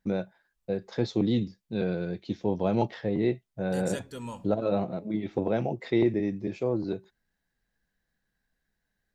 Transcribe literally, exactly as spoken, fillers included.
euh, euh, très solide euh, qu'il faut vraiment créer. Euh, Exactement. là, euh, oui, il faut vraiment créer des, des choses